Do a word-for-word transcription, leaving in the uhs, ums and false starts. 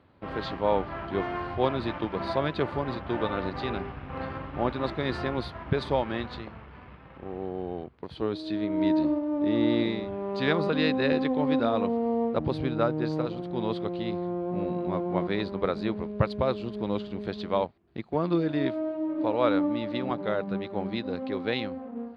um festival de eufones e tuba, somente eufones e tuba na Argentina, onde nós conhecemos pessoalmente o professor Steven Mead e tivemos ali a ideia de convidá-lo, da possibilidade de ele estar junto conosco aqui uma, uma vez no Brasil, para participar junto conosco de um festival. E quando ele falou, olha, me envia uma carta, me convida que eu venho,